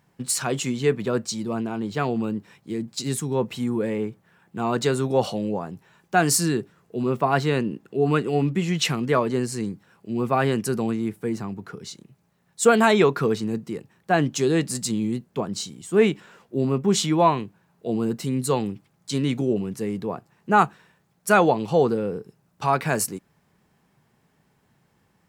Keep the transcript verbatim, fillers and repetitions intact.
采取一些比较极端的案例，像我们也接触过 P U A， 然后接触过红丸，但是我们发现，我们我们必须强调一件事情，我们发现这东西非常不可行。虽然它也有可行的点，但绝对只仅于短期，所以我们不希望我们的听众经历过我们这一段。那在往后的 podcast 里，